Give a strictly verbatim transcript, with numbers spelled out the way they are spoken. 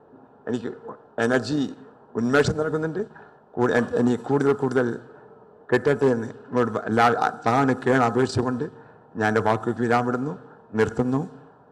എനിക്ക് എനർജി ഉന്മേഷം നൽകുന്നുണ്ട്. എനിക്ക് കൂടുതൽ കൂടുതൽ കിട്ടട്ടെ എന്ന് എല്ലാ താണ് കേണ് അപേക്ഷിച്ചുകൊണ്ട് ഞാൻ എൻ്റെ വാക്കുകൾക്ക് വിരാമിടുന്നു, നിർത്തുന്നു.